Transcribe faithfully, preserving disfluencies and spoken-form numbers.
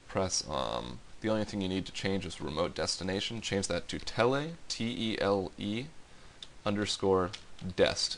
press, um, the only thing you need to change is remote destination. Change that to tele, T E L E, underscore dest,